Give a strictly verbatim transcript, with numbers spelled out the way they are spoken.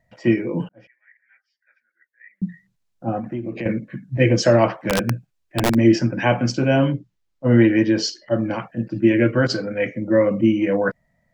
too. I feel like that's, that's another thing. Um, people can they can start off good, and then maybe something happens to them, or maybe they just are not meant to be a good person, and they can grow and be a worse